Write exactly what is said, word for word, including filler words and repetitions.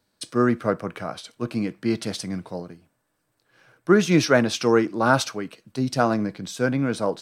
Brewery Pro podcast, looking at beer testing and quality. Brews News ran a story last week detailing the concerning results